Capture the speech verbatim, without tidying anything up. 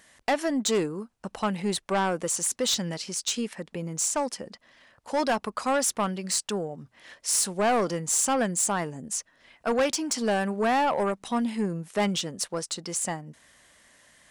Evan Dhu, upon whose brow the suspicion that his chief had been insulted called up a corresponding storm, swelled in sullen silence, awaiting to learn where or upon whom vengeance was to descend.